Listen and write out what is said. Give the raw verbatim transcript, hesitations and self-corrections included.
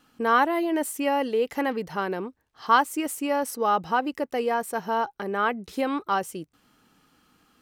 नारायणस्य लेखनविधानं हास्यस्य स्वाभाविकतया सह अनाढ्यम् आसीत्।